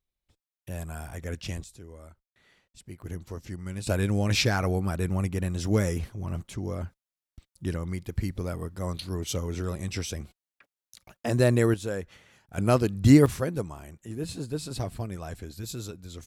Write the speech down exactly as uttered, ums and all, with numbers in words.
and uh, I got a chance to uh, speak with him for a few minutes. I didn't want to shadow him. I didn't want to get in his way. I want him to, uh, you know, meet the people that were going through. So it was really interesting. And then there was a another dear friend of mine. This is this is how funny life is. This is a, there's a